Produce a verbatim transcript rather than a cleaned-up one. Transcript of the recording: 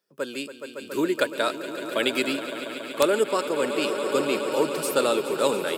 పల్లి, ధూళికట్ట, ఫణిగిరి, కొలనుపాక వంటి కొన్ని బౌద్ధ స్థలాలు కూడా ఉన్నాయి.